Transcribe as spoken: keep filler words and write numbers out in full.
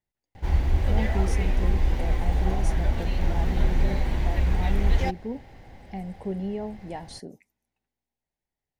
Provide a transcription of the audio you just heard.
read recently that ideas have been evaluated by Mario Dribu and Kunio Yasu.